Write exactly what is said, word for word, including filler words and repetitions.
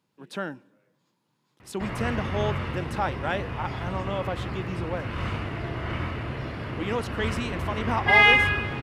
return. So we tend to hold them tight, right? I, I don't know if I should give these away. But you know what's crazy and funny about all this?